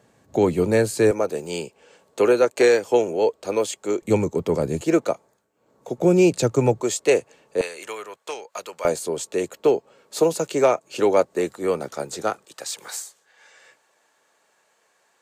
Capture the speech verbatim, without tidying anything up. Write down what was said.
こうよねん生までにどれだけ本を楽しく読むことができるか、ここに着目して、えー、いろいろとアドバイスをしていくと、その先が広がっていくような感じがいたします。